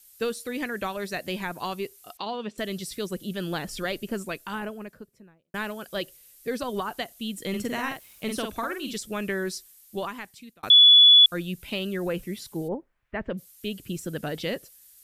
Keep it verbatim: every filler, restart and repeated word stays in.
those three hundred dollars that they have obvi- all of a sudden just feels like even less, right? Because like, oh, I don't want to cook tonight. I don't want like, there's a lot that feeds into, into that. that. And, and so, so part of me just wonders, well, I have two thoughts. Are you paying your way through school? That's a big piece of the budget.